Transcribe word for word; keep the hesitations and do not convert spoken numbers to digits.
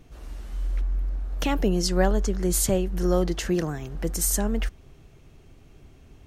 Camping is relatively safe below the tree line, but the summit